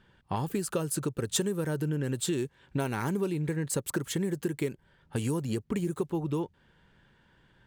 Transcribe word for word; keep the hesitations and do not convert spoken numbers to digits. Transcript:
Office கால்ஸுக்கு பிரச்சனை வராதுன்னு நனைச்சு நான் ஆனுவல் இன்டர்நெட் சப்ஸ்கிரிப்ஷன் எடுத்திருக்கேன். ஐயோ அது எப்படி இருக்கப் போகுதோ!